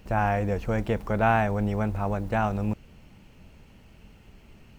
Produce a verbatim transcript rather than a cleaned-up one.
ใจเดี๋ยวช่วยเก็บก็ได้วันนี้วันพระวันเจ้านะมึง